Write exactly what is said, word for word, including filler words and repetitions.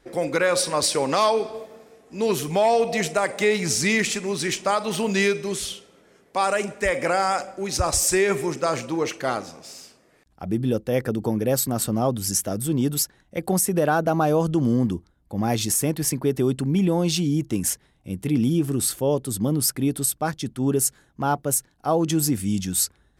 Congresso Nacional, nos moldes da que existe nos Estados Unidos, para integrar os acervos das duas casas. A Biblioteca do Congresso Nacional dos Estados Unidos é considerada a maior do mundo, com mais de cento e cinquenta e oito milhões de itens, entre livros, fotos, manuscritos, partituras, mapas, áudios e vídeos.